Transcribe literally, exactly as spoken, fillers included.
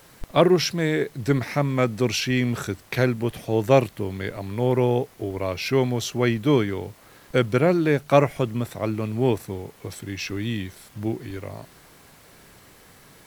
الرشمة دمحمد درشيم خد كلبت حوضرتو مي أمنورو وراشومو سويدويو برلي قرحد مثعلن ووثو وفريشويف بو إيران